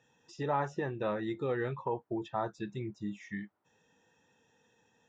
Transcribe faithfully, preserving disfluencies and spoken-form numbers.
希拉县的一个人口普查指定地区。